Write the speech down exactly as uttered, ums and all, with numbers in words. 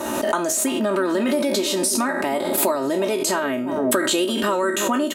on the Sleep Number limited edition smart bed for a limited time. For J D Power twenty